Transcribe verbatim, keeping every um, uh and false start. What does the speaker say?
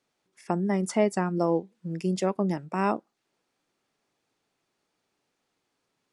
粉嶺車站路唔見左個銀包